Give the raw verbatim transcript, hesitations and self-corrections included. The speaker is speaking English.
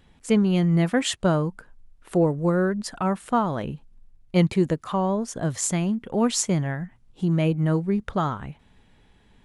Simeon never spoke, for words are folly, and to the calls of saint or sinner he made no reply.